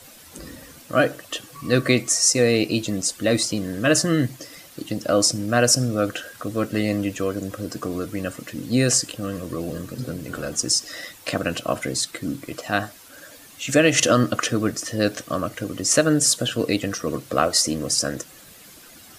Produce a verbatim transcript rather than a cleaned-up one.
Right. Locate C I A agents Blaustein and Madison. Agent Elson Madison worked covertly in the Georgian political arena for two years, securing a role in President Nicolas' cabinet after his coup d'etat. She vanished on October the third. On October the seventh, Special Agent Robert Blaustein was sent